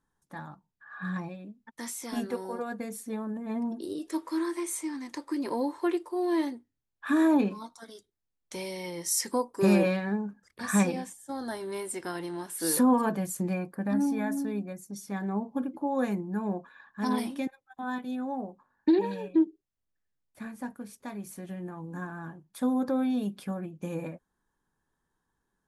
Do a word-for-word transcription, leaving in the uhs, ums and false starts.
た。はい。私、あいいとこの、ろですよね。いいところですよね。特に大堀公園はい。のあたりって、すごくえー、暮らしやはい。すそうなイメージがあります。そうですね。暮うらしやすん。いですし、あの、大堀公園の、あの、はい。池の周りを、うえーん。散策したりするのが、ちょうどいい距離で、